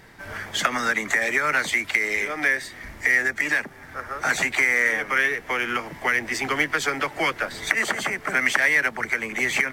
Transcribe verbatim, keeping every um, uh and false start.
Somos del interior, así que... ¿Dónde es? Eh, de Pilar. Ajá. Así que... Por, el, por los cuarenta y cinco mil pesos en dos cuotas. Sí, sí, sí, para mí ya era porque la inscripción